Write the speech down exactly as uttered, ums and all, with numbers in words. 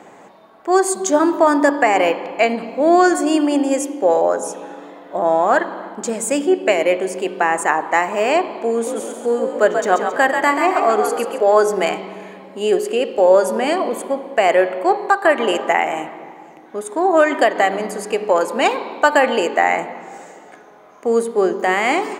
Puss jump on the parrot and holds him in his paws. और जैसे ही parrot उसके पास आता है, पुस उसको ऊपर जंप करता है और उसके पॉज में ये उसके पॉज में उसको पैरेट को पकड़ लेता है, उसको होल्ड करता है, मीन्स उसके पॉज में पकड़ लेता है। पुस बोलता है